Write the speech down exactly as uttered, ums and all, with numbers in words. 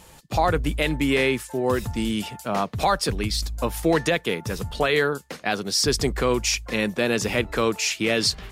part of the N B A for the uh, parts, at least, of four decades as a player, as an assistant coach, and then as a head coach. He has